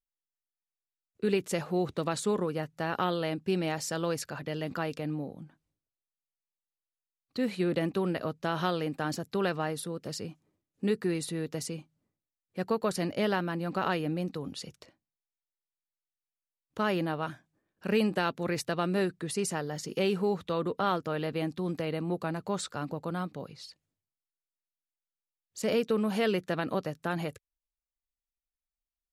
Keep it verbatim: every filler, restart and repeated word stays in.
Ylitse huuhtova suru jättää alleen pimeässä loiskahdellen kaiken muun. Tyhjyyden tunne ottaa hallintaansa tulevaisuutesi, nykyisyytesi ja koko sen elämän, jonka aiemmin tunsit. Painava, rintaa puristava möykky sisälläsi ei huuhtoudu aaltoilevien tunteiden mukana koskaan kokonaan pois. Se ei tunnu hellittävän otettaan hetki.